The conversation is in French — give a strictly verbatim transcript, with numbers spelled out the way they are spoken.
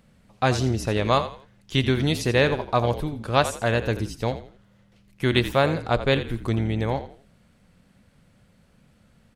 Hajime Isayama, qui est devenu célèbre avant tout grâce à l'attaque des Titans, que les fans appellent plus communément